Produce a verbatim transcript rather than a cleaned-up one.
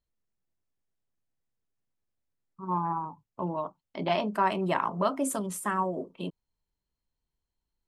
Ờ, ủa, để em coi em dọn bớt cái sân sau thì